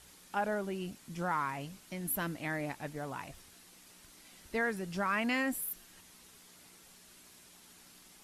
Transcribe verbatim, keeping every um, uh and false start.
utterly dry in some area of your life. There is a dryness